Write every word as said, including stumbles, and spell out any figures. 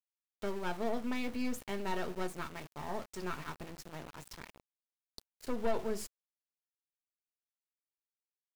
the level of my abuse and that it was not my fault did not happen until my last time. So what was